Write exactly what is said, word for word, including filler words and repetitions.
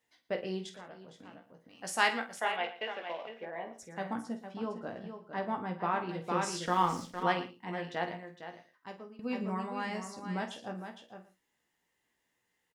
but age caught up with me. Aside from my physical appearance, I want to feel good. I want my body to feel strong, light, energetic. I believe we've normalized much of much of